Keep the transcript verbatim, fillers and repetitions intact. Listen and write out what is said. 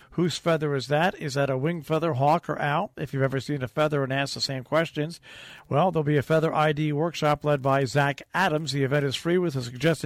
Whose feather is that? Is that a wing feather, hawk, or owl? If you've ever seen a feather and asked the same questions, well, there'll be a Feather I D workshop led by Zach Adams. The event is free with a suggested